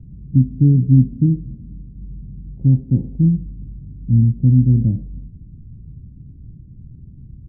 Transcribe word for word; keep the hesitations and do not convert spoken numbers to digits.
Peter Gilchrist, Koh Poh Koon, and Chandra Das.